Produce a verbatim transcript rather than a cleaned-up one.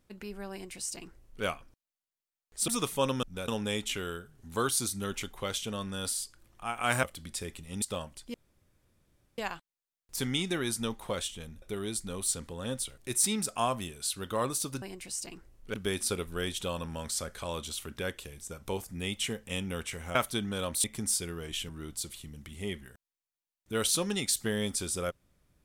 would be really interesting. Yeah. So because of the fundamental nature versus nurture question on this, I, I have to be taken in stumped. Yeah. Yeah. To me, there is no question. There is no simple answer. It seems obvious, regardless of the really interesting. debates that have raged on among psychologists for decades, that both nature and nurture have to admit on consideration roots of human behavior. There are so many experiences that I've